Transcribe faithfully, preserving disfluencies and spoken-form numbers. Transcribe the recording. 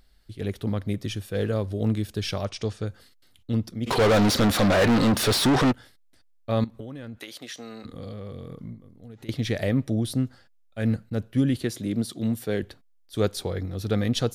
elektromagnetische Felder, Wohngifte, Schadstoffe und Mikroorganismen vermeiden und versuchen, ähm, ohne, einen technischen, äh, ohne technische Einbußen ein natürliches Lebensumfeld zu erzeugen. Also der Mensch hat